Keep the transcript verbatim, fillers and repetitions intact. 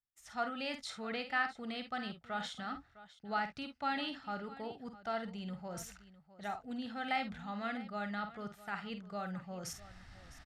छरुले छोडेका कुनै पनि प्रश्न वा टिप्पणीहरूको उत्तर दिनुहोस् र उनीहरूलाई भ्रमण गर्न प्रोत्साहित गर्नुहोस्।